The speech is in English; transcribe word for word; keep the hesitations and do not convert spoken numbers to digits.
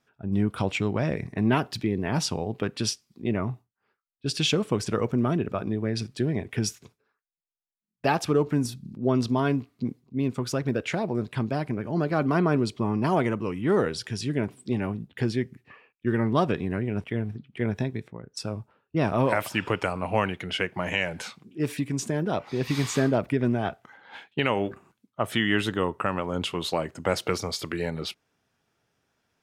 a new cultural way, and not to be an asshole, but just, you know, just to show folks that are open-minded about new ways of doing it. Because that's what opens one's mind. Me and folks like me that travel and come back and like, oh my God, my mind was blown. Now I got to blow yours. Cause you're going to, you know, cause you're, you're going to love it. You know, you're going to, you're going to, you're going to thank me for it. So yeah. Oh, after you put down the horn, you can shake my hand. If you can stand up, if you can stand up, given that, you know, a few years ago, Kermit Lynch was like, the best business to be in is